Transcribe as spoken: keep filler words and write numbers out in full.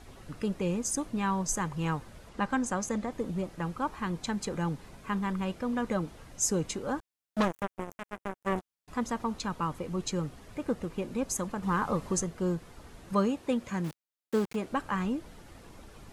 kinh tế giúp nhau giảm nghèo. Bà con giáo dân đã tự nguyện đóng góp hàng trăm triệu đồng, hàng ngàn ngày công lao động, sửa chữa, tham gia phong trào bảo vệ môi trường, tích cực thực hiện nếp sống văn hóa ở khu dân cư với tinh thần từ thiện bác ái,